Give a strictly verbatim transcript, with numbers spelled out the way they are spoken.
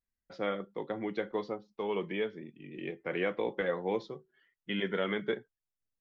sea, tocas muchas cosas todos los días y, y estaría todo pegajoso y literalmente